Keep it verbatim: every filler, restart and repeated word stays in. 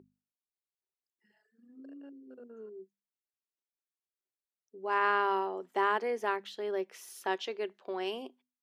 Ooh. Wow, that is actually like such a good point.